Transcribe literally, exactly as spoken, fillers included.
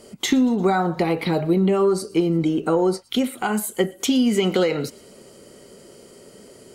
Two round die-cut windows in the O's give us a teasing glimpse